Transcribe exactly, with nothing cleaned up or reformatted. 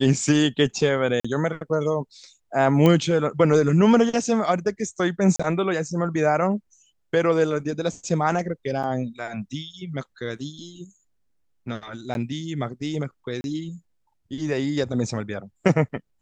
Y sí, qué chévere. Yo me recuerdo a mucho de los, bueno, de los números ya se me, ahorita que estoy pensándolo ya se me olvidaron, pero de los días de la semana creo que eran Landí, Mercredí, no, Landí, Martí, Mercredí, y de ahí ya también se me olvidaron.